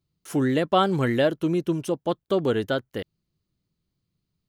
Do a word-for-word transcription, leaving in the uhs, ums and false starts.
फुडलें पान म्हणल्यार तुमी तुमचो पत्तो बरयतात तें.